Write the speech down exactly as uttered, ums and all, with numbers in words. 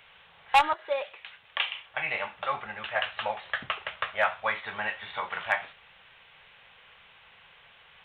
Almost six. I need to open a new pack of smokes. Yeah, wasted a minute just to open a pack of